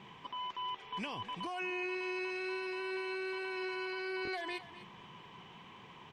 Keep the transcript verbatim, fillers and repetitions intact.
No, gol.